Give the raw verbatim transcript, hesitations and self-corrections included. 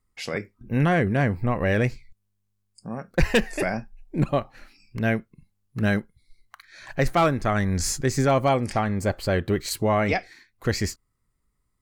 actually? No, no, not really. All right, fair. no, no, no. It's Valentine's. This is our Valentine's episode, which is why yep. Chris is